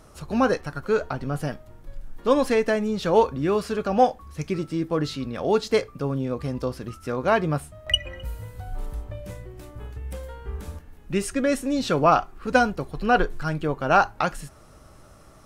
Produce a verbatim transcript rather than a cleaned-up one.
そこまで高くありません。どの生体認証を利用するかもセキュリティポリシーに応じて導入を検討する必要があります。リスクベース認証は普段と異なる環境からアクセス